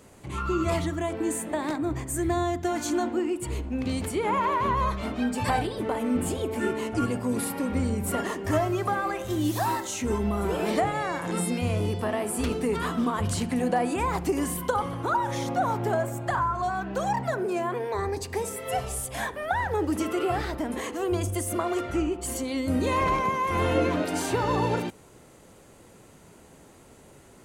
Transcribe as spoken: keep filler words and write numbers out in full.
Я же врать не стану, знаю точно быть беде. Дикари, бандиты или куст-убийца, каннибалы и чума, да, змеи-паразиты, мальчик-людоед и стоп. А что-то стало дурно мне. Мамочка здесь, мама будет рядом, вместе с мамой ты сильнее. Черт!